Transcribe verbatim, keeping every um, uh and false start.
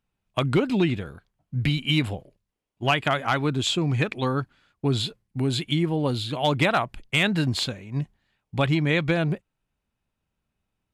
a good leader be evil? Like I, I would assume Hitler was was evil as all get up and insane, but he may have been